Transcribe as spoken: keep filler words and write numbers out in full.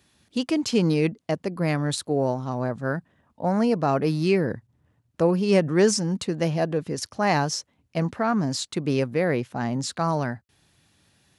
He continued at the grammar school, however, only about a year, though he had risen to the head of his class and promised to be a very fine scholar.